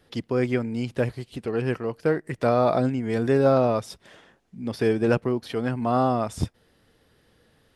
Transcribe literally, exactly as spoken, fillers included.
equipo de guionistas y escritores de Rockstar está al nivel de las, no sé, de las producciones más